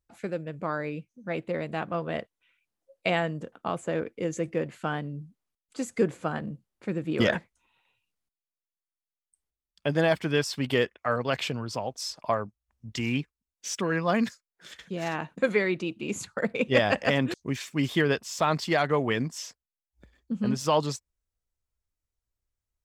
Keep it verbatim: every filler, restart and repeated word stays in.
for the Minbari right there in that moment. And also is a good fun, just good fun for the viewer. Yeah. And then after this, we get our election results, our D storyline. Yeah, a very deep D story. Yeah, and we we hear that Santiago wins. Mm-hmm. And this is all just